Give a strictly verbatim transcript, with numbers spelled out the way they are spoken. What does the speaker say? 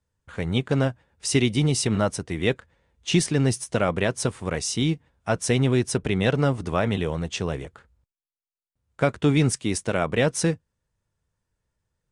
Никона, в середине семнадцатого века численность старообрядцев в России оценивается примерно в два миллиона человек. Как тувинские старообрядцы,